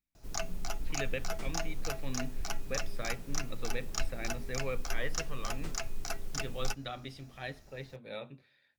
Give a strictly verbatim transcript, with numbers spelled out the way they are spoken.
viele Webanbieter von Webseiten, also Webdesigner, sehr hohe Preise verlangen. Wir wollten da ein bisschen Preisbrecher werden.